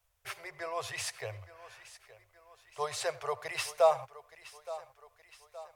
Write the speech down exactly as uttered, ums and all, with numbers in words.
mi bylo ziskem. To jsem pro Krista